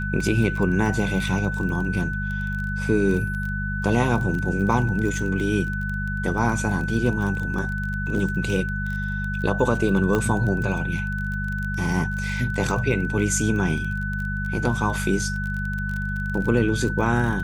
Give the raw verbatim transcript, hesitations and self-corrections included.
จริงๆเหตุผลน่าจะคล้ายๆกับคุณน้องกันคือตอนแรกอะผมผมบ้านผมอยู่ชลบุรีแต่ว่าสถานที่ที่ทำงานผมอะมันอยู่กรุงเทพแล้วปกติมัน work from home ตลอดไงอ่าแต่เขาเปลี่ยน policy ใหม่ให้ต้องเข้าออฟฟิศผมก็เลยรู้สึกว่า